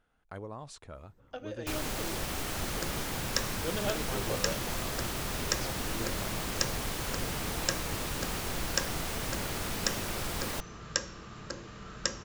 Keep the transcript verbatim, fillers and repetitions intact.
I will ask her. Ja, men, whether she... ja, men här är det.